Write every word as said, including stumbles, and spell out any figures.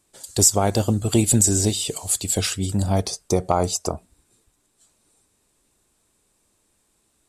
Des Weiteren beriefen sie sich auf die Verschwiegenheit der Beichte.